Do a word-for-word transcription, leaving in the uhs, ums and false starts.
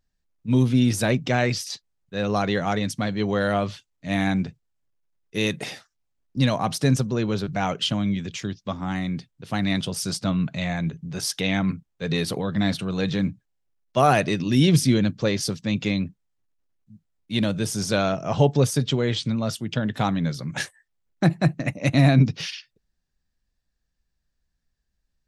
movie zeitgeist that a lot of your audience might be aware of. And it, you know, ostensibly was about showing you the truth behind the financial system and the scam that is organized religion. But it leaves you in a place of thinking, you know, this is a, a hopeless situation unless we turn to communism. And